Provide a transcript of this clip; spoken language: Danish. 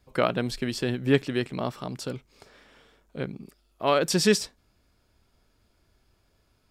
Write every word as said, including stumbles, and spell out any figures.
opgør, dem skal vi se virkelig, virkelig meget frem til. Øhm, og til sidst,